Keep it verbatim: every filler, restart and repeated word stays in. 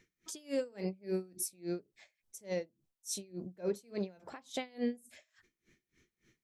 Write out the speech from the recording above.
to and who to to to go to when you have questions.